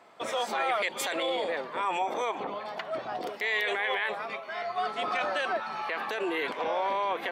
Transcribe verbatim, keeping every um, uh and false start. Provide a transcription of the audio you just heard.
ใส่เพชรสนีเนี่ยอ้าวมองเพิ่มโอเคยังไงแมนทีมแคปเติ้ลแคปเติ้ลอีกโอ้